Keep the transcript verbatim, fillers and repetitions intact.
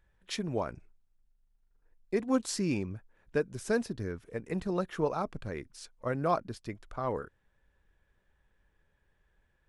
Section one. It would seem that the sensitive and intellectual appetites are not distinct powers.